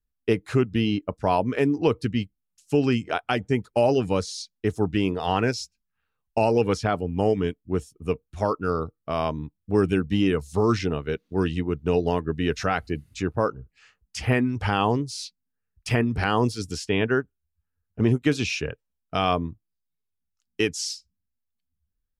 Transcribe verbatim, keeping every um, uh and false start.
it could be a problem. And look, to be fully, I think all of us, if we're being honest, all of us have a moment with the partner um, where there'd be a version of it where you would no longer be attracted to your partner. ten pounds, ten pounds is the standard. I mean, who gives a shit? Um, it's,